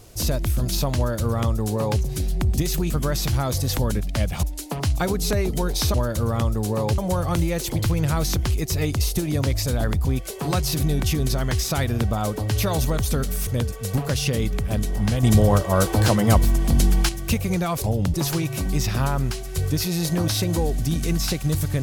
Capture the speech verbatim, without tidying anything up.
set from somewhere around the world. This week, Progressive House Disordered at home. I would say we're somewhere around the world, somewhere on the edge between house. It's a studio mix that I week. Lots of new tunes I'm excited about. Charles Webster, Fnet, Buka Shade, and many more are coming up. Kicking it off home this week is Haan. This is his new single, The Insignificant.